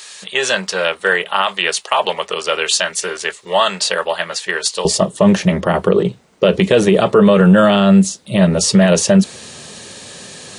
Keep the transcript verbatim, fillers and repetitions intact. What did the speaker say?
isn't a very obvious problem with those other senses if one cerebral hemisphere is still functioning properly. But because the upper motor neurons and the somatosensory